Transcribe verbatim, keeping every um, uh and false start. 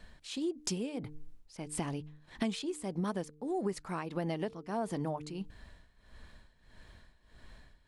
"She did," said Sally, "and she said mothers always cried when their little girls are naughty."